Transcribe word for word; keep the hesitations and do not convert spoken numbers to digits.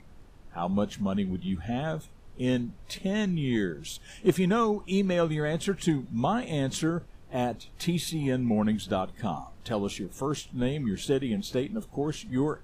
How much money would you have in ten years? If you know, email your answer to myanswer at t c n mornings dot com. Tell us your first name, your city and state, and of course your